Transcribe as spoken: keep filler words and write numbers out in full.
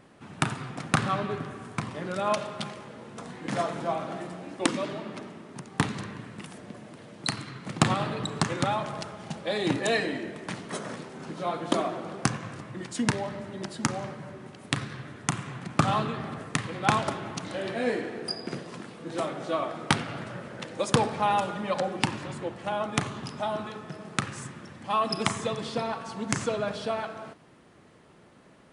Pound it, in and out. Good job, good job. Let's go another one. Pound it, in and out. Hey, hey. Good job, good job. Give me two more, give me two more. Pound it, in and out. Hey, hey. Good job, good job. Let's go pound, give me an overview. Let's go pound it, pound it, pound it. Let's sell the shot, let's really sell that shot.